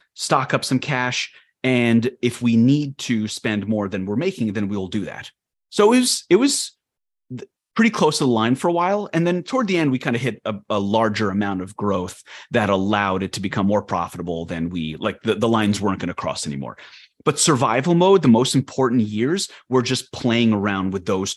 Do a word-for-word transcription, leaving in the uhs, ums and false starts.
stock up some cash. And if we need to spend more than we're making, then we'll do that. So it was, it was pretty close to the line for a while. And then toward the end, we kind of hit a, a larger amount of growth that allowed it to become more profitable than we, like the, the lines weren't going to cross anymore. But survival mode, the most important years, we're just playing around with those